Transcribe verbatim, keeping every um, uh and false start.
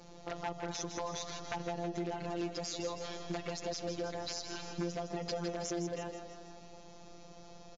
El pressupost per garantir la realització d'aquestes millores des del tretze de desembre.